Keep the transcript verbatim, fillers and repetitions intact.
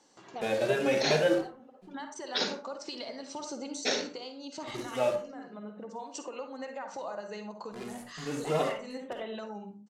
فبدل ما ي بدل نفس اللي أنا فكّرت فيه، لإن الفرصة دي مش هتيجي تاني، فإحنا عايزين بالضبط. ما ما نصرفهمش كلّهم ونرجع فُقرا زي ما كنا، لأ إحنا بالضبط. عايزين نستغلّهم.